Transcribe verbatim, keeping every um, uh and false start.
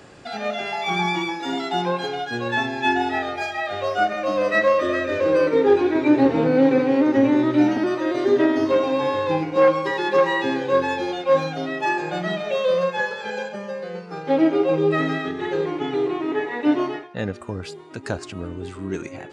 And of course, the customer was really happy.